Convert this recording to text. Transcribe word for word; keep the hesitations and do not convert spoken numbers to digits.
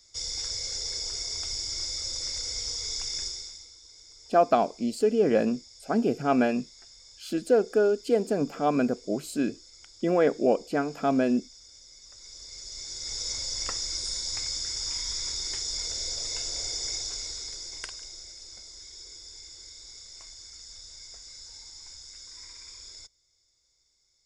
教导以色列人，传给他们，使这歌见证他们的不是，因为我将他们